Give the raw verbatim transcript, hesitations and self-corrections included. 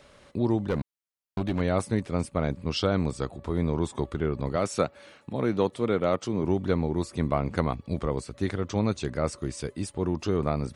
U rubljama nudimo jasnu i transparentnu šemu za kupovinu ruskog prirodnog gasa, moraju da otvore račun u rubljama u ruskim bankama. Upravo sa tih računa će gas koji se isporučuje od danas